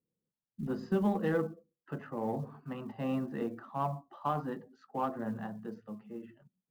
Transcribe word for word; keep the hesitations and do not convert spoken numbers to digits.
The Civil Air Patrol maintains a composite squadron at this location.